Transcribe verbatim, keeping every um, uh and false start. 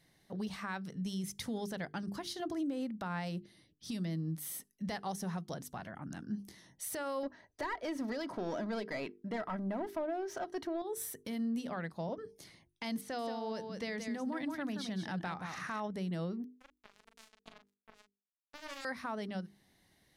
We have these tools that are unquestionably made by humans that also have blood splatter on them. So that is really cool and really great. There are no photos of the tools in the article. And so, so there's, there's no, no more information, information about, about how they know or how they know